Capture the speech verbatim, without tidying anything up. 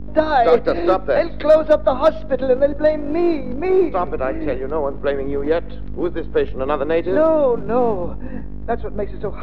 die. Doctor, stop that. They'll close up the hospital and they'll blame me, me. Stop it, I tell you. No one's blaming you yet. Who is this patient? Another native? No, no. That's what makes it so hard.